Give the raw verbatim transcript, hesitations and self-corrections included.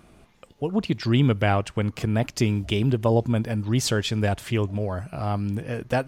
what would you dream about when connecting game development and research in that field more? Um, that